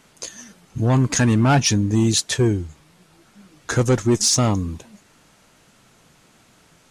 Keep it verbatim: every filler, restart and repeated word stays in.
One can imagine these two, covered with sand.